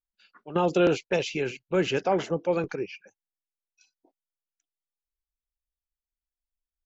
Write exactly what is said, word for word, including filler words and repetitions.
on altres espècies vegetals no poden créixer.